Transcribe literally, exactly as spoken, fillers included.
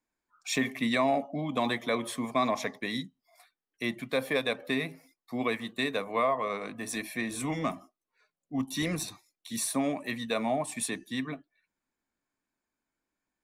chez le client ou dans des clouds souverains dans chaque pays, est tout à fait adapté pour éviter d'avoir euh, des effets Zoom ou Teams qui sont évidemment susceptibles